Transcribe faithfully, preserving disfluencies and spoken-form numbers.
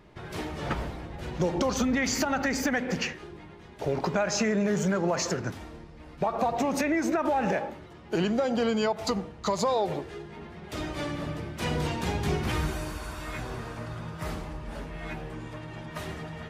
Doktorsun diye işi sana teslim ettik. Korkup her şeyi eline yüzüne bulaştırdın. Bak patron senin yüzünden bu halde. Elimden geleni yaptım. Kaza oldu.